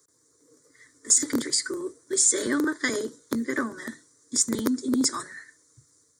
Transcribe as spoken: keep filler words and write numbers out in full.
The secondary school, Liceo Lafay in Verona, is named in his honor.